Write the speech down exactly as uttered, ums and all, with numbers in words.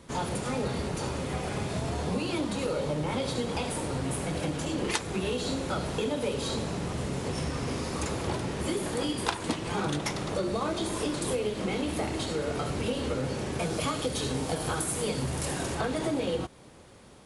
of Thailand. We endure the management excellence and continuous creation of innovation. This leads us to become the largest integrated manufacturer of paper and packaging of ASEAN under the name